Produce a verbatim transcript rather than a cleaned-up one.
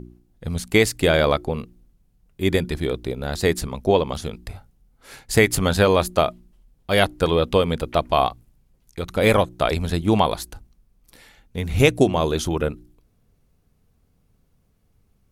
esimerkiksi keskiajalla, kun identifioitiin nämä seitsemän kuolemansyntiä. Seitsemän sellaista ajattelua ja toimintatapaa, jotka erottaa ihmisen Jumalasta. Niin hekumallisuuden